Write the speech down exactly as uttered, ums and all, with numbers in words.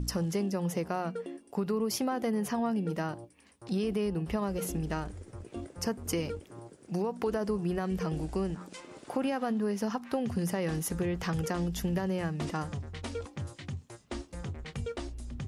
전쟁 정세가 고도로 심화되는 상황입니다. 이에 대해 논평하겠습니다. 첫째, 무엇보다도 미남 당국은 코리아 반도에서 합동 군사 연습을 당장 중단해야 합니다.